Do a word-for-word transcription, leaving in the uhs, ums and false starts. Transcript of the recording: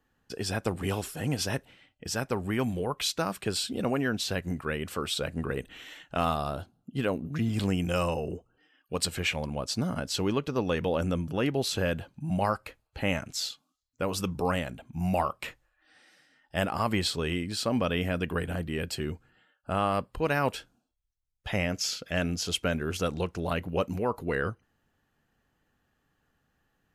Is that the real thing? Is that is that the real Mork stuff? Because, you know, when you're in second grade, first, second grade, uh, you don't really know what's official and what's not. So we looked at the label, and the label said Mark Pants. That was the brand, Mark. And obviously, somebody had the great idea to uh, put out pants and suspenders that looked like what Mork wear.